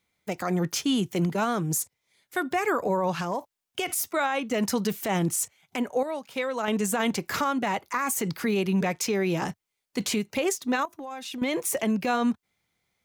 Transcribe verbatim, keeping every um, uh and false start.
like on your teeth and gums. For better oral health, get Spry Dental Defense, an oral care line designed to combat acid-creating bacteria. The toothpaste, mouthwash, mints, and gum